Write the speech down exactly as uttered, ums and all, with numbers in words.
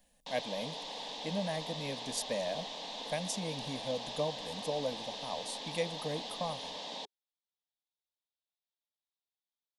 At length, in an agony of despair, fancying he heard the goblins all over the house, he gave a great cry.